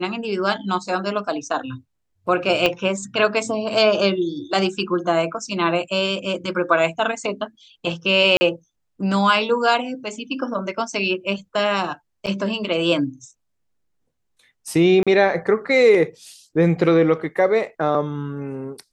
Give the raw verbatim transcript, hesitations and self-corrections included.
individual, no sé dónde localizarla. Porque es que es, creo que esa es eh, el- la dificultad de cocinar, eh, eh, de preparar esta receta, es que no hay lugares específicos donde conseguir esta, estos ingredientes. Sí, mira, creo que dentro de lo que cabe, am,